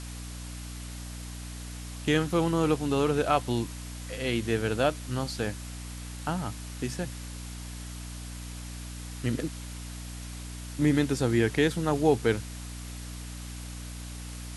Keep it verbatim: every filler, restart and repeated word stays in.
¿Quién fue uno de los fundadores de Apple? Ey, de verdad, no sé. Ah, dice. Mi, men- Mi mente sabía. ¿Qué es una Whopper?